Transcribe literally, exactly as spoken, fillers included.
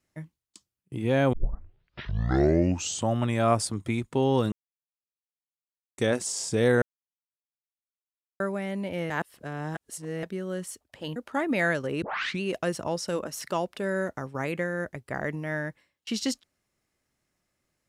Yeah, know so many awesome people and guests. Sarah Irwin is a fabulous painter primarily. She is also a sculptor, a writer, a gardener. She's just